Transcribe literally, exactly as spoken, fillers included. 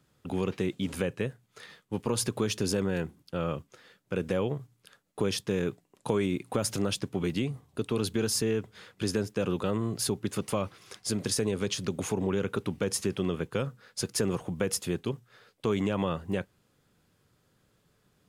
Отговорът е и двете. Въпросът е кое ще вземе а, предел, кое ще, кой, коя страна ще победи, като разбира се президентът Ердоган се опитва това земетресение вече да го формулира като бедствието на века, с акцент върху бедствието. Той няма някакъв